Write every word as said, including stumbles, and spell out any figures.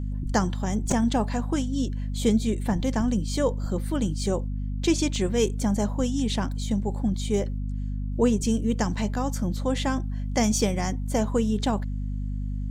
党团将召开会议，选举反对党领袖和副领袖，这些职位将在会议上宣布空缺。我已经与党派高层磋商，但显然在会议召开